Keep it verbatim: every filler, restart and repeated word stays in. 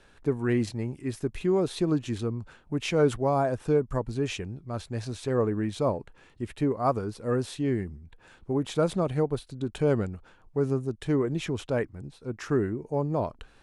The reasoning is the pure syllogism which shows why a third proposition must necessarily result if two others are assumed, but which does not help us to determine whether the two initial statements are true or not.